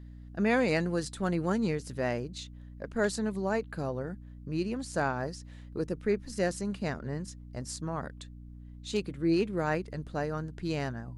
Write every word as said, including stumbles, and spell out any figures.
Marion was twenty-one years of age, a person of light color, medium size, with a prepossessing countenance, and smart. She could read, write, and play on the piano.